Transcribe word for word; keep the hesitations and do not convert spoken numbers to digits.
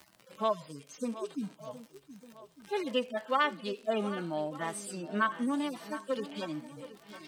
Hobby, sentite un po'. Quello dei tatuaggi è una moda, sì, ma non è affatto recente.